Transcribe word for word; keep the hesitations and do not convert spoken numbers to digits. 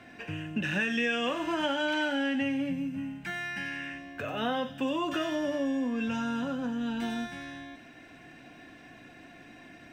ढल्यो वाने कापू गौला